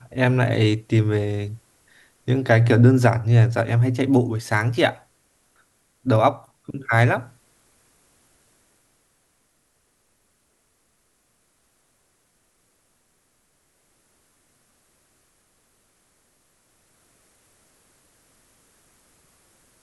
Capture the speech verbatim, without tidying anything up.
Em lại tìm về những cái kiểu đơn giản như là dạo em hay chạy bộ buổi sáng chị ạ. Đầu óc cũng thái lắm.